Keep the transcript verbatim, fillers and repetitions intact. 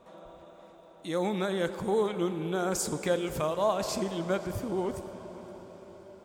يوم يكون الناس كالفراش المبثوث